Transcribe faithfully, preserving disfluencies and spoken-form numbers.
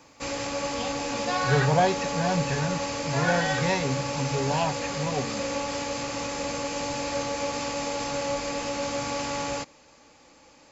The White Lanterns were gay on the Lark Road.